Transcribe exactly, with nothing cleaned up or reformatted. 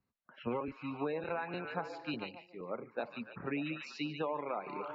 Roedd hi wir angen casglu neithiwr, daeth hi pryd sydd orau i'w